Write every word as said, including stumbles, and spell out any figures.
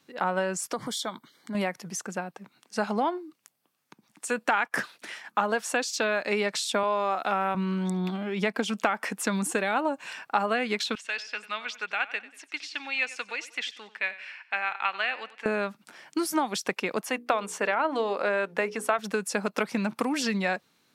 Але з того, що, ну як тобі сказати, загалом це так, але все ще, якщо, ем, я кажу так цьому серіалу, але якщо все ще знову ж додати, це більше мої особисті штуки, е, але от, е, ну знову ж таки, оцей тон серіалу, е, де є завжди цього трохи напруження,